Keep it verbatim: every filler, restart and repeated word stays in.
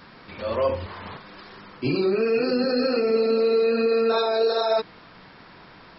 يا رب إن